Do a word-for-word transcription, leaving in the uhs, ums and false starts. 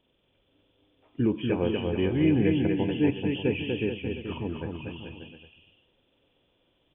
L'observation des ruines laisse à penser qu'il s'agissait d'une grande bâtisse.